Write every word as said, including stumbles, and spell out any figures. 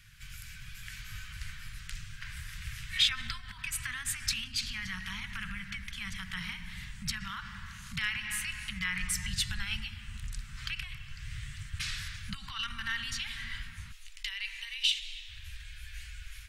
शब्दों को किस तरह से चेंज किया जाता है, परिवर्तित किया जाता है जब आप डायरेक्ट से इनडायरेक्ट स्पीच बनाएंगे। ठीक है, दो कॉलम बना लीजिए, डायरेक्ट नरेशन